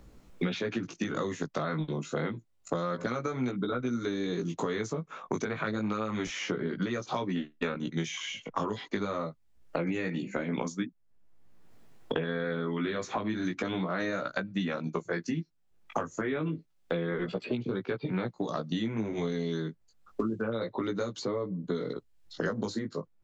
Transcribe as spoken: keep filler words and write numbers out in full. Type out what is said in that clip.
مشاكل كتير قوي في التعامل، فاهم؟ فكندا من البلاد اللي الكويسة. وتاني حاجة ان انا مش ليا اصحابي، يعني مش هروح كده عمياني، فاهم قصدي؟ آه، وليا اصحابي اللي كانوا معايا قدي، يعني دفعتي حرفيا، آه، فاتحين شركات هناك وقاعدين، وكل ده كل ده بسبب آه، حاجات بسيطة.